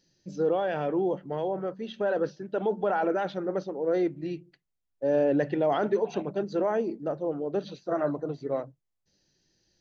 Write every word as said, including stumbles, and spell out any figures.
زراعي هروح، ما هو ما فيش فرق، بس انت مجبر على ده عشان ده مثلا قريب ليك. آه لكن لو عندي اوبشن مكان زراعي، لا طبعا ما اقدرش استغنى عن المكان الزراعي.